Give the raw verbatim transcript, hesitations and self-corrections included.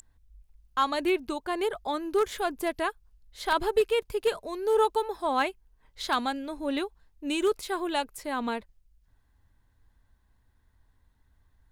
আমাদের দোকানের অন্দরসজ্জাটা স্বাভাবিকের থেকে অন্যরকম হওয়ায় সামান্য হলেও নিরুৎসাহ লাগছে আমার।